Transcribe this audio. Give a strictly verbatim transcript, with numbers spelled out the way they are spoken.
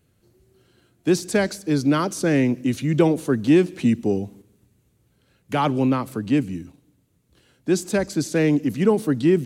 This text is not saying if you don't forgive people, God will not forgive you. This text is saying if you don't forgive